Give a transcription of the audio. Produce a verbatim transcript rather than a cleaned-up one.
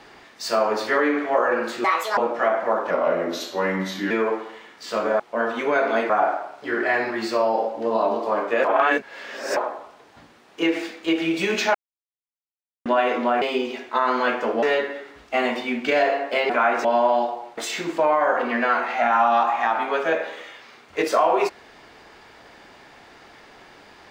So it's very important to prep work that I explained to you, so that, or if you went like that, your end result will look like this. If if you do try to light light on like the wall, and if you get any guys wall too far and you're not ha happy with it, it's always